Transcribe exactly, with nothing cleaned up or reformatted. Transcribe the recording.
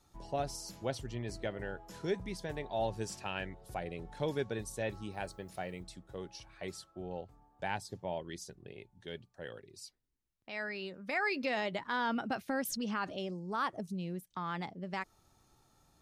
Plus, West Virginia's governor could be spending all of his time fighting COVID, but instead he has been fighting to coach high school basketball recently. Good priorities. Very, very good. Um, but first, we have a lot of news on the vaccine.